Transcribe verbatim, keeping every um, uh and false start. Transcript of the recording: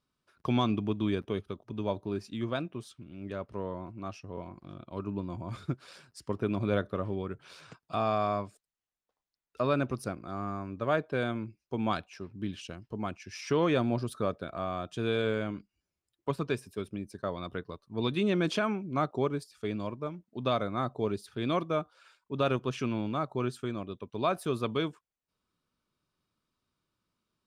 команду будує той, хто будував колись і Ювентус. Я про нашого е, улюбленого спортивного директора говорю. А, але не про це. А, давайте по матчу більше. По матчу. Що я можу сказати? А, чи по статистиці ось мені цікаво, наприклад. Володіння м'ячем на користь Фейнорда, удари на користь Фейнорда, удари в площину на користь Фейнорда. Тобто Лаціо забив